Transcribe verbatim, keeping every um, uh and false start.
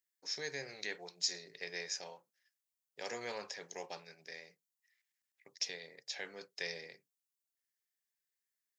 후회되는 게 뭔지에 대해서 여러 명한테 물어봤는데 그렇게 젊을 때